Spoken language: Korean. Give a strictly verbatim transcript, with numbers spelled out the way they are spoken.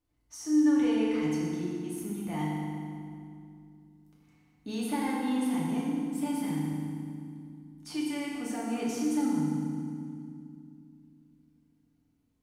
순노래의 가족이 있습니다. 이 사람이 사는 세상. 취재 구성의 심성훈.